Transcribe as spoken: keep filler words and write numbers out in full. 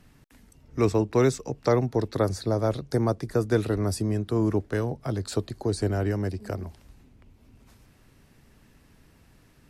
Los autores optaron por trasladar temáticas del Renacimiento europeo al exótico escenario americano.